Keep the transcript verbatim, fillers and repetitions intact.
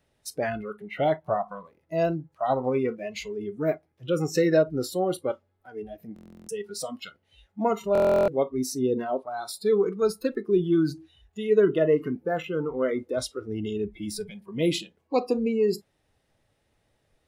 expand or contract properly, and probably eventually rip. It doesn't say that in the source, but I mean, I think it's a safe assumption. Much like what we see in Outlast two, it was typically used to either get a confession or a desperately needed piece of information. What to me is